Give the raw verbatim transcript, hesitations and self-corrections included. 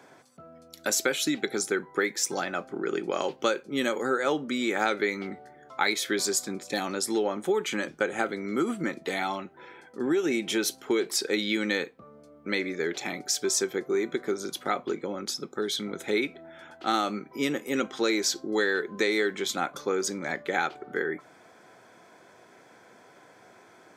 especially because their brakes line up really well. But, you know, her L B having ice resistance down is a little unfortunate, but having movement down really just puts a unit, maybe their tank specifically, because it's probably going to the person with hate, um, in, in a place where they are just not closing that gap very